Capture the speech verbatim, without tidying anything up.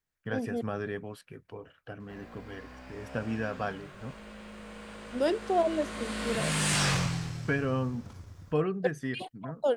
Gracias, Ujú. Madre Bosque, por darme de comer. Este, esta vida vale, ¿no? No en todas las culturas. Pero por un decir, ¿no?